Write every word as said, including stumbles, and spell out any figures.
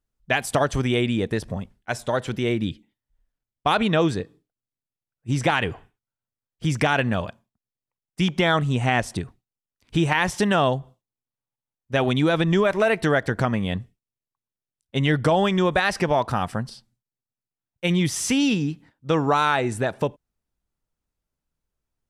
That starts with the A D at this point. That starts with the A D. Bobby knows it. He's got to. He's got to know it. Deep down, he has to. He has to know that when you have a new athletic director coming in and you're going to a basketball conference and you see the rise that football